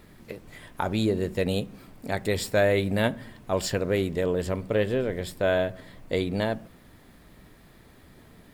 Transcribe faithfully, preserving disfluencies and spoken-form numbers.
havia de tenir aquesta eina al servei de les empreses, aquesta eina